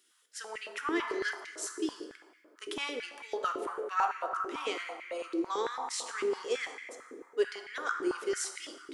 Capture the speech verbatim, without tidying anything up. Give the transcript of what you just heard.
So when he tried to lift his feet, the candy pulled up from the bottom of the pan and made long, stringy ends, but did not leave his feet.